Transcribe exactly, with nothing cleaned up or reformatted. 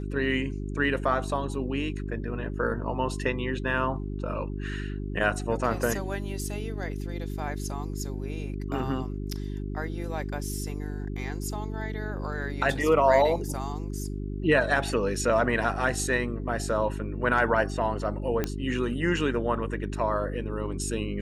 three three to five songs a week. Been doing it for almost ten years now. So yeah, it's a full-time okay, thing. So when you say you write three to five songs a week, mm-hmm. um, are you like a singer and songwriter, or are you just I do it writing all. songs? Yeah, absolutely. So, I mean, I, I sing myself, and when I write songs, I'm always usually usually the one with the guitar in the room and singing